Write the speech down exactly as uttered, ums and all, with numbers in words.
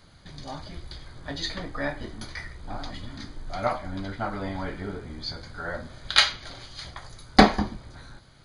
Lock it? I just kind of grabbed it. And... Um, I don't, I mean, there's not really any way to do it. You just have to grab.